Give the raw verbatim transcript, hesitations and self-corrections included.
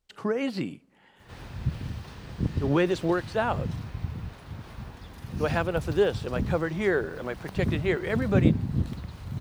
It's crazy the way this works out. Do I have enough of this? Am I covered here? Am I protected here? Everybody